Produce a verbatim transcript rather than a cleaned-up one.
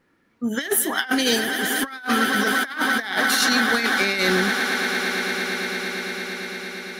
This, I mean, from the fact that she went in